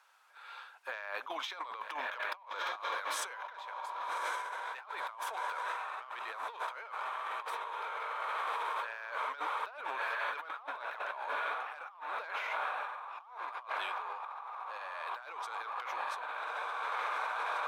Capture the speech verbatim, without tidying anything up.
Eh, godkännande av domkapitalet hade en sökartjänst. Det hade inte han fått än. Han ville ändå ta över. Eh, men däremot, det var en annan kaplan. Herr Anders, han hade ju då, eh, det här är också en person som